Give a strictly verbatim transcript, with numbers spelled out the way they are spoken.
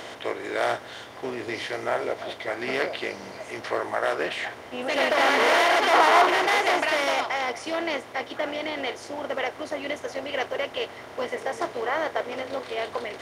autoridad jurisdiccional, la Fiscalía, quien informará de ello. Y este, acciones, aquí también en el sur de Veracruz hay una estación migratoria que pues está saturada, también es lo que han comentado.